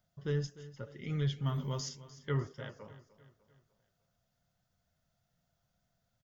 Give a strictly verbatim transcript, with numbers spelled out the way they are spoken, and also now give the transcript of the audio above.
noticed that the Englishman was irritable.